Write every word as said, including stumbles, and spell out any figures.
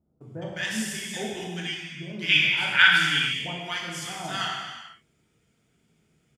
Best season opening game I've actually seen in quite some time.